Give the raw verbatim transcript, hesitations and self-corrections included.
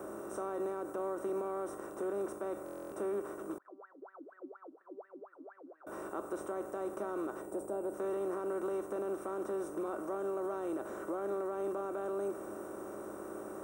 Side now, Dorothy Morris, Tooting's back to... Up the straight they come, just over thirteen hundred left, and in front is Rona Lorraine. Rona Lorraine by about a length.